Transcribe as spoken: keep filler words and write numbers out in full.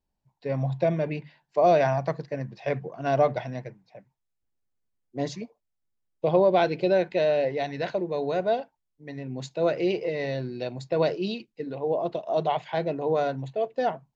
مهتمه بيه، فاه يعني اعتقد كانت بتحبه، انا ارجح ان هي كانت بتحبه. ماشي. فهو بعد كده ك... يعني دخلوا بوابه من المستوى ايه، المستوى اي اللي هو أض- اضعف حاجه اللي هو المستوى بتاعه.